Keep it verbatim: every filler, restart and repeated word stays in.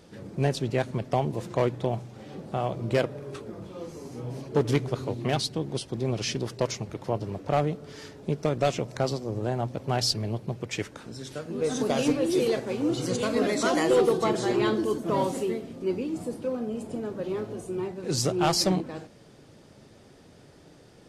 Днес видяхме тон, в който а, ГЕРБ подвикваха от място господин Рашидов точно какво да направи и той даже отказа да даде една петнайсет-минутна почивка. Защо ви беше тази почивка? Защо ви беше тази добър вариант от този? Не ви ли се струва наистина варианта за най-възможния кандидат?